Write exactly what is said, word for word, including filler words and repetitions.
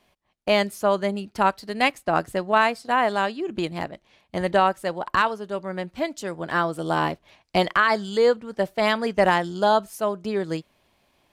And so then he talked to the next dog, said, why should I allow you to be in heaven? And the dog said, well, I was a Doberman Pinscher when I was alive, and I lived with a family that I loved so dearly.